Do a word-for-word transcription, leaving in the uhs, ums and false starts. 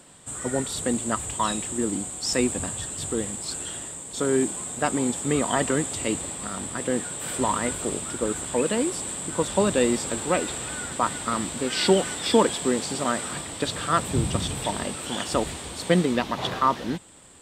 I want to spend enough time to really savor that experience. So that means for me, I don't take, um, I don't fly for to go for holidays, because holidays are great, but um, they're short, short experiences, and I, I just can't feel justified for myself spending that much carbon